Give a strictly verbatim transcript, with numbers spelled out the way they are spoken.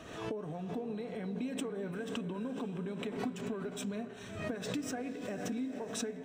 और हांगकांग ने एमडीएच और एवरेस्ट दोनों कंपनियों के कुछ प्रोडक्ट्स में पेस्टिसाइड एथिलीन ऑक्साइड